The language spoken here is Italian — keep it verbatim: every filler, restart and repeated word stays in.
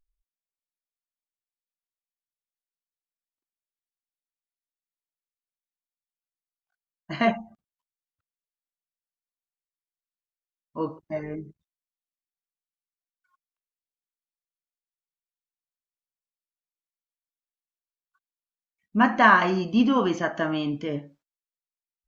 Eh, ok. Ma dai, di dove esattamente?